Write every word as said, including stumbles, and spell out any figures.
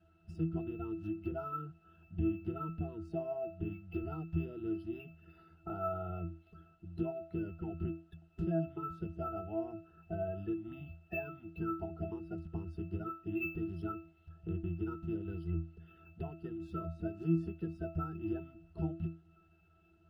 C'est qu'on est rendu grand, des grands penseurs, des grands théologiens, euh, donc euh, qu'on peut tellement se faire avoir. Euh, l'ennemi aime quand on commence à se penser grand et intelligent, et des grands théologiens. Donc il aime ça. Ça dit ici que Satan il aime compli-